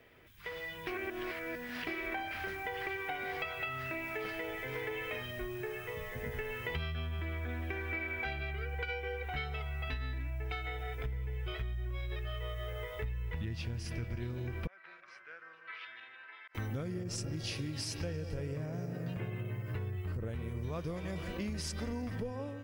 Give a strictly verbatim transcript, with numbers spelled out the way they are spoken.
Я часто брел по бездорожью, но если чистая тая, хранил в ладонях искру Бога.